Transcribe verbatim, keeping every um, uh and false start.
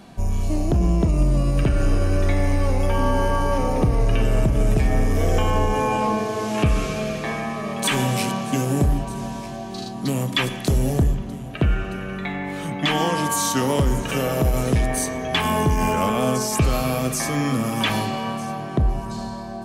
Но потом, может, все и кажется, или остаться нам.